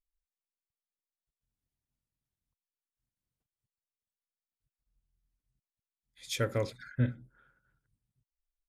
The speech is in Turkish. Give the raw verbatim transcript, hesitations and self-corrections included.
Çakal.